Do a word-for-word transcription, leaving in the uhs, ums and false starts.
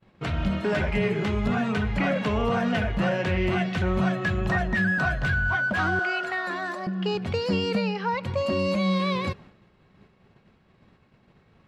लगे हुके बोल डरे ठो अंगना के तीरे हो तीरे